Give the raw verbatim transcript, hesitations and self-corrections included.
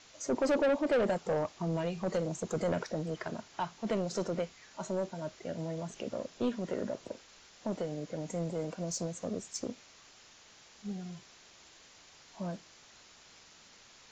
そこそこのホテルだとあんまりホテルの外出なくてもいいかな。あ、ホテルの外で遊ぼうかなって思いますけど、いいホテルだとホテルにいても全然楽しめそうですし。うん、はい。